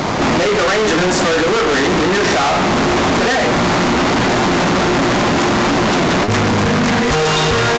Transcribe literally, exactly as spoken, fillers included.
make arrangements for delivery in your shop today.